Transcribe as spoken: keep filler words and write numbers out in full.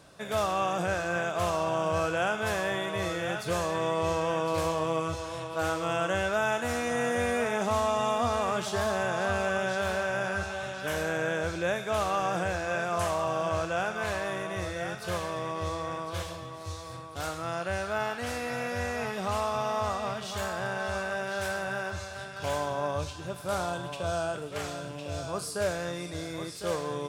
نگاه عالمینی تو قمر بنی هاشم قبلگاه عالمینی تو قمر بنی هاشم کاش دفن کرده حسینی تو